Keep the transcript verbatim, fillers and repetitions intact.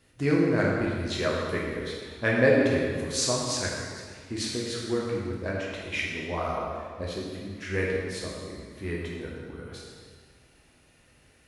The young man beat his yellow fingers and meditated for some seconds, his face working with agitation the while, as if he dreaded something and feared to know the worst.